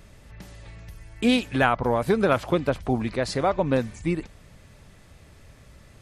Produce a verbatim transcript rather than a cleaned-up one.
Y la aprobación de las cuentas públicas se va a convertir